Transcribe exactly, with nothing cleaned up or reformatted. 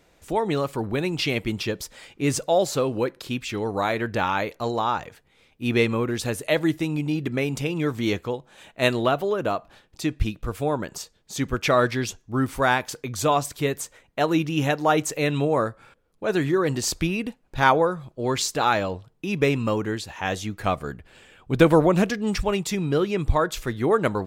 Formula for winning championships is also what keeps your ride or die alive. eBay Motors has everything you need to maintain your vehicle and level it up to peak performance. Superchargers, roof racks, exhaust kits, L E D headlights, and more. Whether you're into speed, power, or style, eBay Motors has you covered. With over one hundred twenty-two million parts for your number